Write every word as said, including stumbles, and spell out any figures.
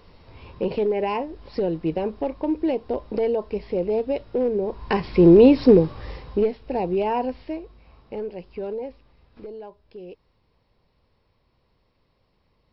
En general, se olvidan por completo de lo que se debe uno a sí mismo y extraviarse en regiones de lo que